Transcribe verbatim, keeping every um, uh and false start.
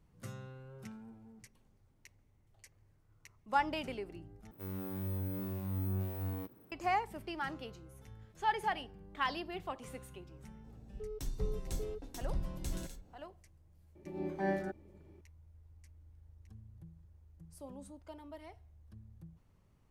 One day delivery है इक्यावन KGs, sorry sorry खाली पेट छियालीस KGs. Hello hello Sonu Sood का नंबर है?